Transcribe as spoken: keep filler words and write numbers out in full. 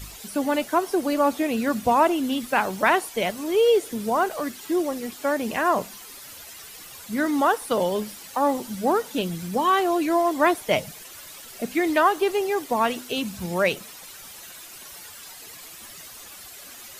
So when it comes to weight loss journey, your body needs that rest day, at least one or two when you're starting out. Your muscles are working while you're on rest day. If you're not giving your body a break,